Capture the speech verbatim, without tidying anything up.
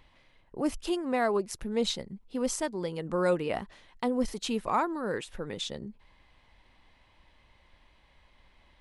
With King Merowig's permission, he was settling in Barodia, and with the Chief Armorer's permission,